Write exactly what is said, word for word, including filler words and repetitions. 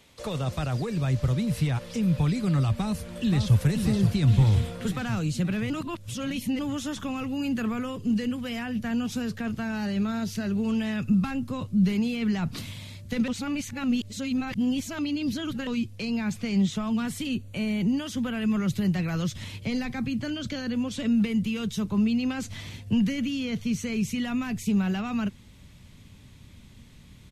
Coda para Huelva y provincia en Polígono La Paz les ofrece el tiempo. Pues para hoy se prevé nubes nubosas con algún intervalo de nube alta. No se descarta además algún eh, banco de niebla. Soy hoy en ascenso, aún así eh, no superaremos los treinta grados. En la capital nos quedaremos en veintiocho con mínimas de dieciséis y la máxima la va a marcar